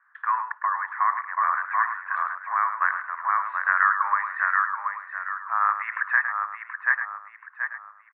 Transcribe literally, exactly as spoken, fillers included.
Scope are we talking about in terms of just wildlife and wildlife that are going that are going that are uh, be protected uh, be protected uh, be protected